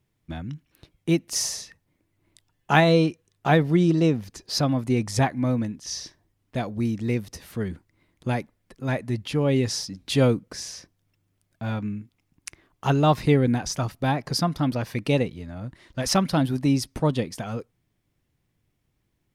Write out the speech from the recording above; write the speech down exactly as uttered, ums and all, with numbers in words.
man. It's I I relived some of the exact moments that we lived through, like like the joyous jokes. Um, I love hearing that stuff back because sometimes I forget it, you know. Like sometimes with these projects that are